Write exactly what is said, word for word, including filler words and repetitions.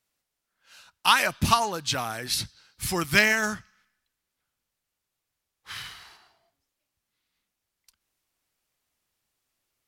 I apologize for their